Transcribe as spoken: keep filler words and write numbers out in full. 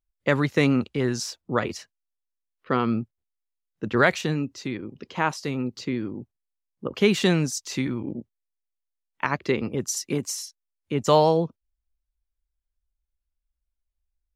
everything is right, from the direction to the casting to locations to acting. It's it's it's all